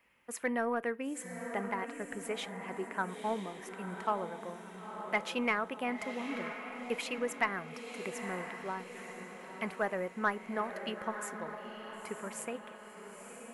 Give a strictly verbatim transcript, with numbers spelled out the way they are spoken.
was for no other reason than that her position had become almost intolerable, that she now began to wonder if she was bound to this mode of life, and whether it might not be possible to forsake it.